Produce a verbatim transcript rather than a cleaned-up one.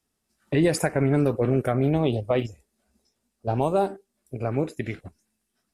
Ella está caminando por un camino y el baile, la moda, glamour típico.